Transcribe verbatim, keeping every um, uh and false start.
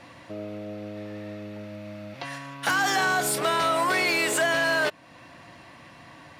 I lost my reason.